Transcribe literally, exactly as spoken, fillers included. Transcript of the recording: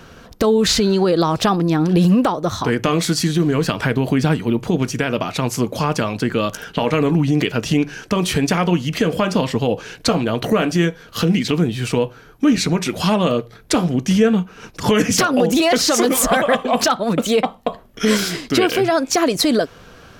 都是因为老丈母娘领导的好。对，当时其实就没有想太多，回家以后就迫不及待的把上次夸奖这个老丈人的录音给他听。当全家都一片欢笑的时候，丈母娘突然间很理智问一句说：“为什么只夸了丈母爹呢？”丈母爹什么词儿？丈母爹，就是非常家里最冷。